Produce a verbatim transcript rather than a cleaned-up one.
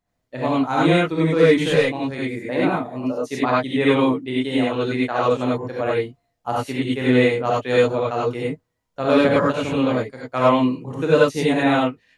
এখন আমি আর তুমি তো এই বিষয়ে একমত হয়ে গেছি, তাই না? এখন চাচ্ছি বাকিদেরও ডেকে আমরা যদি একটা আলোচনা করতে পারি আজকে বিকেলে, রাত্রে অথবা কালকে, তাহলে ব্যাপারটা সুন্দর হয়। কারণ ঘুরতে যাচ্ছি এখানে আর